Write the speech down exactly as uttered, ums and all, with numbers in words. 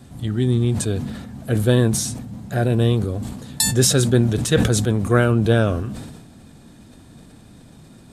You really need to advance at an angle. This has been, the tip has been ground down.